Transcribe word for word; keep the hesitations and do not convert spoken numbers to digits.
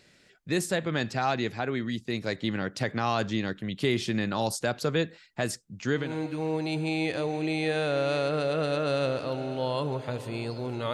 this type of mentality of how do we rethink like even our technology and our communication and all steps of it has driven